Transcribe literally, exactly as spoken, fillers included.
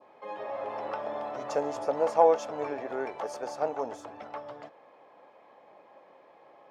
이천이십삼 년 사월 십육 일 일요일 에스비에스 한국어 뉴스입니다.